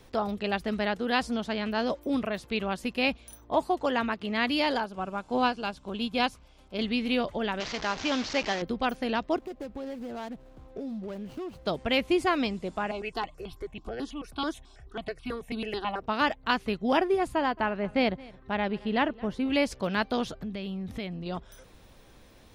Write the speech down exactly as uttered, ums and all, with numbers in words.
aunque las temperaturas nos hayan dado un respiro. Así que ojo con la maquinaria, las barbacoas, las colillas, el vidrio o la vegetación seca de tu parcela, porque te puedes llevar un buen susto. Precisamente para evitar este tipo de sustos, Protección Civil de Galapagar hace guardias al atardecer para vigilar posibles conatos de incendio.